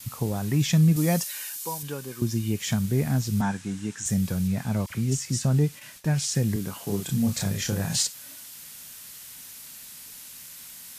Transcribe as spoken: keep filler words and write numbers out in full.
کوالیشن میگوید بامداد روز یکشنبه از مرگ یک زندانی عراقی سی ساله در سلول خود مطلع شده است.